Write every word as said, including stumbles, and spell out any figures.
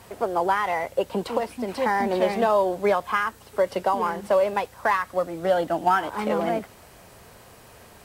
from the ladder, it can twist can and twist turn, and, and there's no real path for it to go yeah. on, so it might crack where we really don't want it to. I know, and,